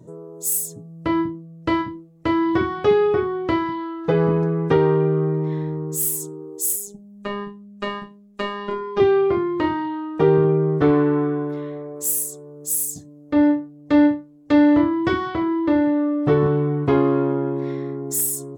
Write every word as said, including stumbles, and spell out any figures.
S. S. S. S. S. S.